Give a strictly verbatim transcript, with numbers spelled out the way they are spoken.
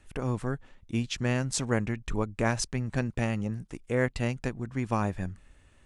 over, each man surrendered to a gasping companion the air tank that would revive him.